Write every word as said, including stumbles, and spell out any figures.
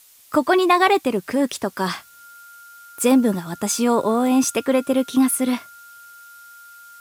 ここに流れてる空気とか、全部が私を応援してくれてる気がする。